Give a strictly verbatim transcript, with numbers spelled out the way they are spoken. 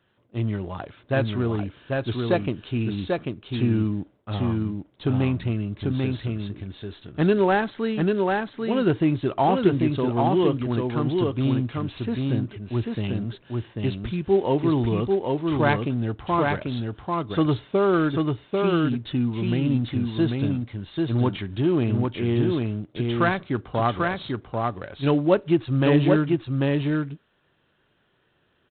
in your life. That's your really life. That's the really second key. The second key to to um, to um, maintaining to maintaining consistency. And then lastly, and then lastly, one of the things that often gets overlooked when it comes to being consistent with things with things is people overlook people overlook tracking their progress. Tracking their progress. So the third so the third key to remaining to consistent, remaining consistent in what you're doing what you're is doing to is track your progress. Track your progress. You know what gets measured. You know, what gets measured